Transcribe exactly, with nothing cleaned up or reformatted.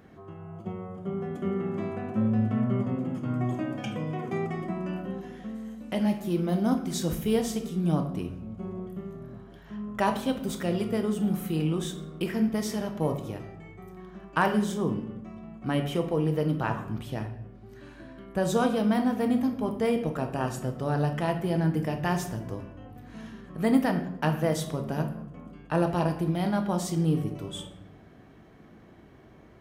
Ένα κείμενο της Σοφίας Σεκινιώτη. Κάποιοι από τους καλύτερους μου φίλους είχαν τέσσερα πόδια. Άλλοι ζουν, μα οι πιο πολλοί δεν υπάρχουν πια. Τα ζώα για μένα δεν ήταν ποτέ υποκατάστατο, αλλά κάτι αναντικατάστατο. Δεν ήταν αδέσποτα, αλλά παρατημένα από ασυνείδητους.